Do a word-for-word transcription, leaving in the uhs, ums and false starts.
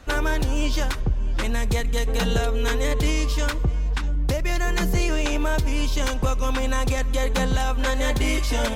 I'm amnesia. When I get, get, get love, non addiction. Baby, I don't see you in my vision. Go come in, I get, get, get love, non addiction.